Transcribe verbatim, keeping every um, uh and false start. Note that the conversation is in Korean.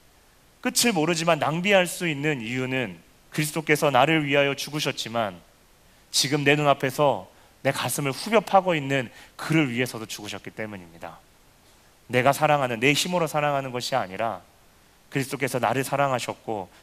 끝을 모르지만 낭비할 수 있는 이유는 그리스도께서 나를 위하여 죽으셨지만 지금 내 눈앞에서 내 가슴을 후벼 파고 있는 그를 위해서도 죽으셨기 때문입니다. 내가 사랑하는, 내 힘으로 사랑하는 것이 아니라 그리스도께서 나를 사랑하셨고